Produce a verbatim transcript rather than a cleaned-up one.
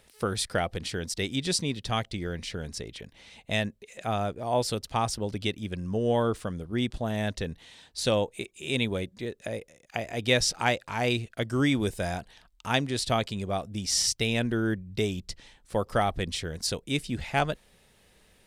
first crop insurance date. You just need to talk to your insurance agent. And uh, also it's possible to get even more from the replant. And so anyway, I, I guess I, I agree with that. I'm just talking about the standard date for crop insurance. So if you haven't